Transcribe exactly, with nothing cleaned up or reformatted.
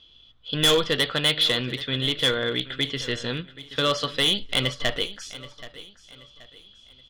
He noted a connection between literary criticism, philosophy, and aesthetics.